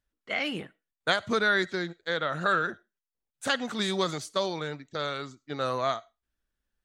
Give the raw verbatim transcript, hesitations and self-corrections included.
Damn. That put everything at a hurt. Technically, it wasn't stolen because, you know, I